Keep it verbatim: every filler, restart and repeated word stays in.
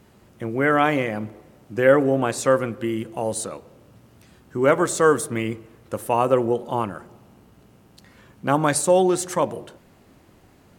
And where I am, there will my servant be also. Whoever serves me, the Father will honor. Now my soul is troubled.